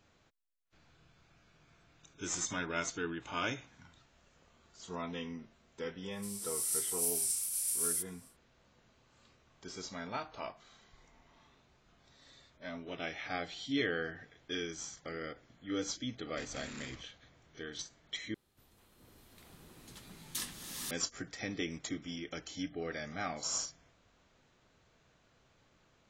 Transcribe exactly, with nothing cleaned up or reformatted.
This is my Raspberry Pi. It's running Debian, the official version. This is my laptop. And what I have here is a U S B device I made. There's two. It's pretending to be a keyboard and mouse.